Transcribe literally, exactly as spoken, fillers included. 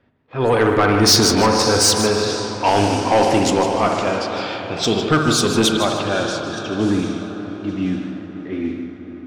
Hello everybody, this is Martez Smith on the All Things Wealth podcast. And so the purpose of this podcast is to really give you